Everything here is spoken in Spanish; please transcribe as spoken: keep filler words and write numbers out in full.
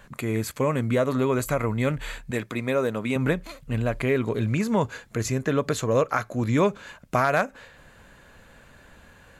que fueron enviados luego de esta reunión del primero de noviembre, en la que el, el mismo presidente López Obrador acudió para